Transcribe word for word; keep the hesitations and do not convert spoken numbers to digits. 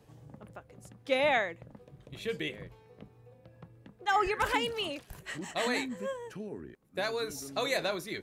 I'm fucking scared. You should be. No, you're behind me. Oh wait. Victoria. That was. Oh yeah, that was you.